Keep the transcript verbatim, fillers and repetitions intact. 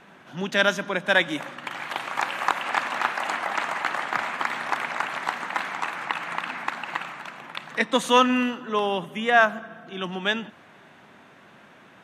Muchas gracias por estar aquí. Estos son los días y los momentos